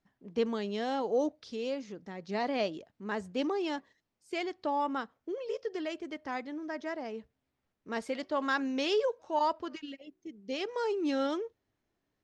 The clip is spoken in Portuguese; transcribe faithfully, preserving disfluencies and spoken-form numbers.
De manhã ou queijo dá diarreia, mas de manhã. Se ele toma um litro de leite de tarde, não dá diarreia. Mas se ele tomar meio copo de leite de manhã,